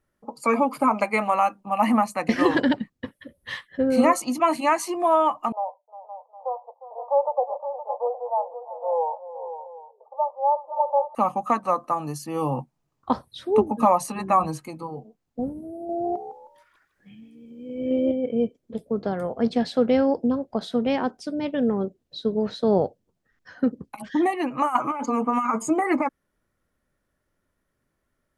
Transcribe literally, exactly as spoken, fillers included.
そういう北端だけもらもらいましたけど、ふん。東一番東も、あの、そう、か、北海道だったんですよ。あ、そうなんどこか忘れたんですけど。おー。へえ、え、どこだろう。あ、じゃあ、それを、なんか、それ集めるのすごそ集める、まあまあ、その、その集めるた